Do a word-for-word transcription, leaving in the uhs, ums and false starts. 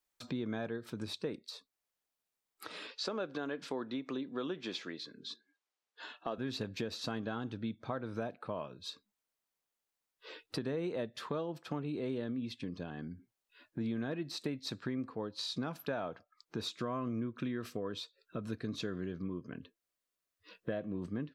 be a matter for the states. Some have done it for deeply religious reasons. Others have just signed on to be part of that cause. Today at twelve twenty a m Eastern Time, the United States Supreme Court snuffed out the strong nuclear force of the conservative movement. That movement,